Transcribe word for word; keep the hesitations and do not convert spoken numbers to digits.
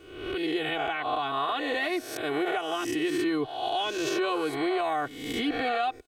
Get hit back on Monday, and we've got a lot to get to on the show as we are keeping up